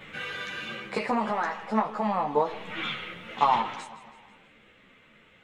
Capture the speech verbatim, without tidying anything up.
Okay, come on, come on, come on, come on, boy. Oh.